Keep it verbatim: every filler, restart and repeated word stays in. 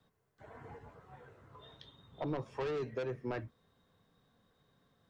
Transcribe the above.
I'm afraid that if my